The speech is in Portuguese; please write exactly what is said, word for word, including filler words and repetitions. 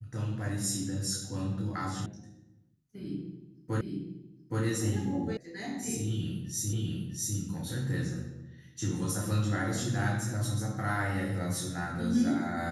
tão parecidas quanto as de por por exemplo né, sim. sim, sim, sim, com certeza. Tipo, você tá falando de várias atividades relacionadas à praia, relacionadas Uhum. a